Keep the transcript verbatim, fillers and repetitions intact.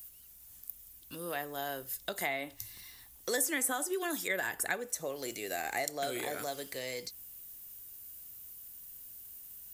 Ooh, I love. Okay. Listeners, tell us if you want to hear that, because I would totally do that. I love, oh, yeah. I love a good